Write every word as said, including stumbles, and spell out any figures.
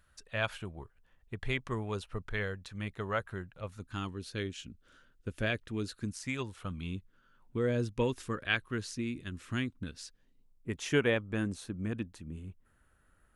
Afterward, a paper was prepared to make a record of the conversation. The fact was concealed from me, whereas both for accuracy and frankness, it should have been submitted to me.